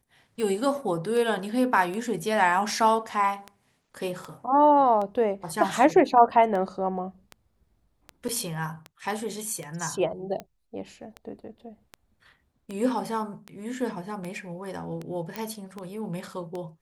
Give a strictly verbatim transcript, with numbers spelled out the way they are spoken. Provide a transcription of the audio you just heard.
有一个火堆了，你可以把雨水接来，然后烧开，可以喝。哦，对，那好像是海水烧开能喝吗？不行啊，海水是咸的，咸的也是，对对对。鱼好像雨水好像没什么味道，我我不太清楚，因为我没喝过。